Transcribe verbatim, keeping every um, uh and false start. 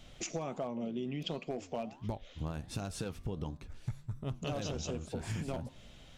Froid encore, là. Les nuits sont trop froides. Bon, ouais, ça ne sève pas donc. Non, ça ne sève pas. Non.